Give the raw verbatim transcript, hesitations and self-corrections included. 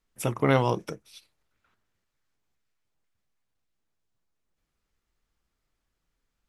alcune volte.